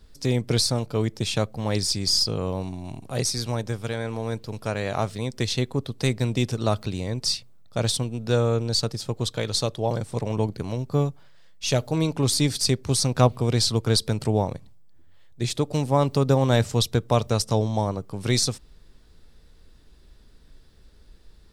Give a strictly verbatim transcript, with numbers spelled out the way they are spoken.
Este impresionant că, uite, și acum ai zis, um, ai zis mai devreme, în momentul în care a venit eșecul, tu te-ai gândit la clienți care sunt de nesatisfăcuți că ai lăsat oameni fără un loc de muncă și acum inclusiv ți-ai pus în cap că vrei să lucrezi pentru oameni. Deci tu cumva întotdeauna ai fost pe partea asta umană, că vrei să